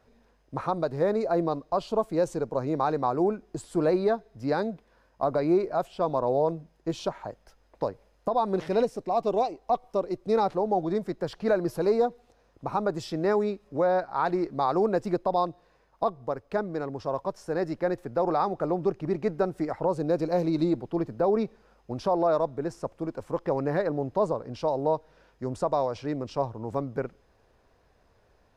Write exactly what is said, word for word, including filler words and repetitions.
محمد هاني، ايمن اشرف، ياسر ابراهيم، علي معلول، السوليه، ديانج، اجاييه، قفشه، مروان، الشحات. طيب طبعا من خلال استطلاعات الراي اكتر اتنين هتلاقوهم موجودين في التشكيله المثاليه محمد الشناوي وعلي معلول، نتيجه طبعا اكبر كم من المشاركات السنه دي كانت في الدوري العام، وكان لهم دور كبير جدا في احراز النادي الاهلي لبطوله الدوري، وان شاء الله يا رب لسه بطوله افريقيا والنهائي المنتظر ان شاء الله يوم سبعة وعشرين من شهر نوفمبر